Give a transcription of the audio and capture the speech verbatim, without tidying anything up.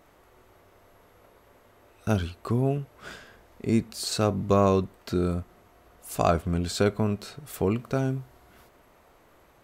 There you go. It's about uh, five milliseconds falling time.